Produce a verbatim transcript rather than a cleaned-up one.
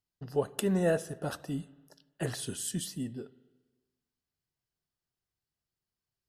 On voit qu'Énéas est parti, elle se suicide.